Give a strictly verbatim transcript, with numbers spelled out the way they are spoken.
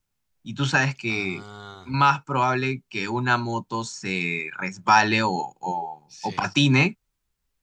Y tú sabes que Ah, más probable que una moto se resbale o, o- o sí. patine